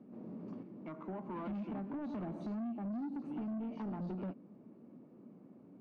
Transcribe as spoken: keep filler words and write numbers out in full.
Nuestra cooperación también se extiende al ámbito